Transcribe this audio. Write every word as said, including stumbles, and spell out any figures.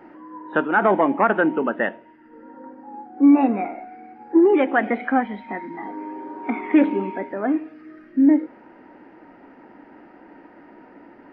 Se donava el bon cor d'en Tomaset. Nena, mira quantes coses t'ha donat. Fes-li un petó, eh?